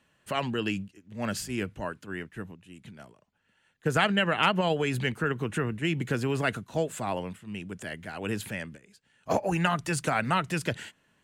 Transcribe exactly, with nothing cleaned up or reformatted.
if I'm really want to see a part three of Triple G Canelo. Because I've never, I've always been critical of Triple G because it was like a cult following for me with that guy, with his fan base. Oh, he knocked this guy, knocked this guy.